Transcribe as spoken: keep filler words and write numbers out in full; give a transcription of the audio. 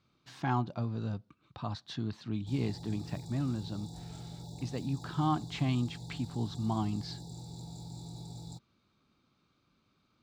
found over the past two or three years doing tech minimalism is that you can't change people's minds